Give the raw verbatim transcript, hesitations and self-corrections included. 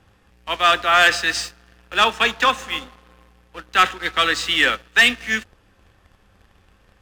of our diocese, lau faitofi o tatu ekalesia. Thank you